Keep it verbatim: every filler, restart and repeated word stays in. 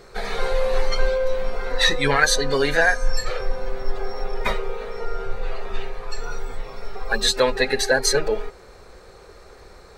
You honestly believe that? I just don't think it's that simple.